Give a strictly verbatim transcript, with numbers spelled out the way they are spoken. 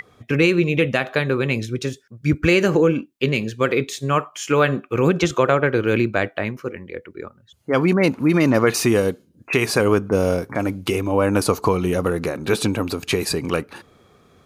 Today, we needed that kind of innings, which is you play the whole innings, but it's not slow. And Rohit just got out at a really bad time for India, to be honest. Yeah, we may we may never see a chaser with the kind of game awareness of Kohli ever again, just in terms of chasing. Like,